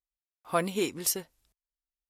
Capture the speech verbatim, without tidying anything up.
håndhævelse